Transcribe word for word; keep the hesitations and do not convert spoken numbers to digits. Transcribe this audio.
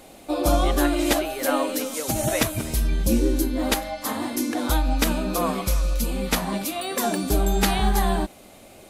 And I can see it all in your face. You know I love you. Uh.